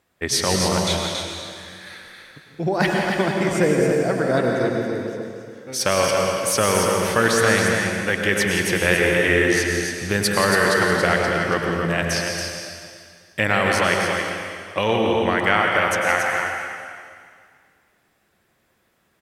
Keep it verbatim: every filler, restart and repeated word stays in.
Hey, so much. Why do you say that? I forgot to say this. So, so first thing that gets me today is Vince Carter is coming back to the Brooklyn Nets. And I was like, oh my God, that's